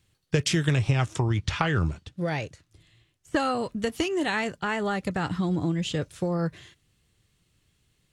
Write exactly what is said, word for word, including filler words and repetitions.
that you're going to have for retirement. Right. So the thing that I, I like about home ownership for